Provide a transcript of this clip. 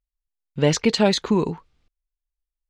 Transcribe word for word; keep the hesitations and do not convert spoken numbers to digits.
Vasketøjskurv.